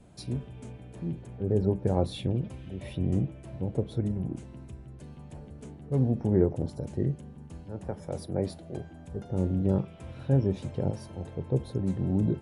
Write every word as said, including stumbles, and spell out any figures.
Ici, toutes les opérations définies dans Top Solid Wood. Comme vous pouvez le constater, l'interface Maestro est un lien très efficace entre Top Solid Wood